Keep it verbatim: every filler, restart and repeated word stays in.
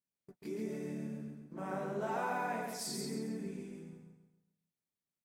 give my life to you.